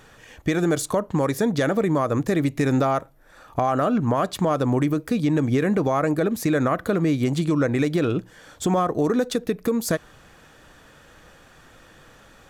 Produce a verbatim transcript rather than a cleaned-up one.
பிரதமர் Scott Morrison ஜனவரி மாதம் தெரிவித்திருந்தார். ஆனால் மார்ச் மாத முடிவுக்கு இன்னும் இரண்டு வாரங்களும் சில நாட்களுமே எஞ்சியுள்ள நிலையில் சுமார் ஒரு லட்சத்திற்கும்